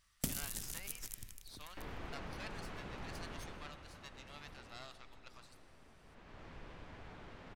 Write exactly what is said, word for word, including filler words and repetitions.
United seis son una mujer de setenta y tres años y un varón de setenta y nueve trasladados al complejo asistencial.